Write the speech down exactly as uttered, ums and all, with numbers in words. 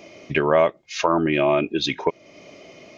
Dirac fermion is equivalent